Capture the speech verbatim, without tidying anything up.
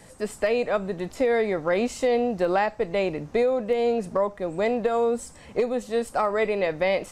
The state of the deterioration, dilapidated buildings, broken windows, it was just already an advanced